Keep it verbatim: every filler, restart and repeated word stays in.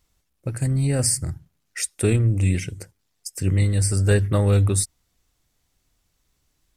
Пока не ясно, что им движет: стремление создать новое государство